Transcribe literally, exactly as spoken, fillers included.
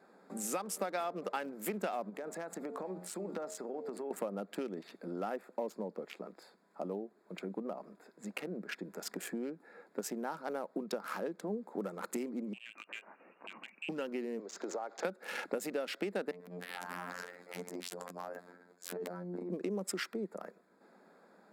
Samstagabend, ein Winterabend. Ganz herzlich willkommen zu Das Rote Sofa, natürlich live aus Norddeutschland. Hallo und schönen guten Abend. Sie kennen bestimmt das Gefühl, dass Sie nach einer Unterhaltung oder nachdem Ihnen Unangenehmes gesagt hat, dass Sie da später denken, ja, hätte ich doch mal, es fällt einem Leben immer zu spät ein.